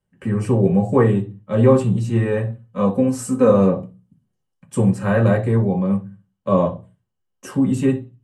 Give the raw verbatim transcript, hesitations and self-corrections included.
比如说我们会呃邀请一些呃公司的总裁来给我们呃出一些